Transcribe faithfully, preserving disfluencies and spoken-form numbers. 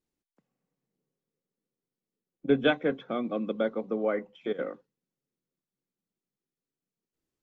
The jacket hung on the back of the white chair.